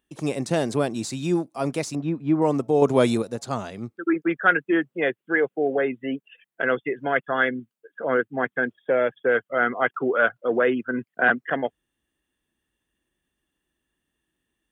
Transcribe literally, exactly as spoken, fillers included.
Taking it in turns, weren't you? So you, I'm guessing you, you were on the board, were you, at the time? So we, we kind of did, you know, three or four waves each. And obviously it's my time, it's my turn to surf. So um, I'd caught a, a wave and um, come off